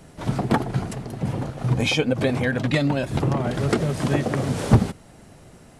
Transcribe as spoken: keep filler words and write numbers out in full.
They shouldn't have been here to begin with. All right, let's go see.